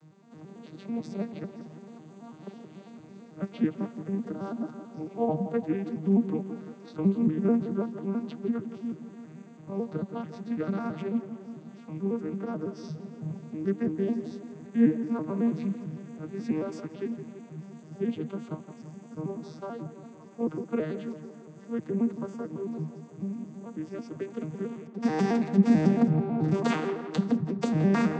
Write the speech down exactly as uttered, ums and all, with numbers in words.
Estamos mirando da Atlântica e aqui, a outra parte de garagem, são duas entradas independentes e, novamente, a vizinhança aqui, vegetação. Então sai outro prédio, vai ter muito passarinho, uma vizinhança bem tranquila.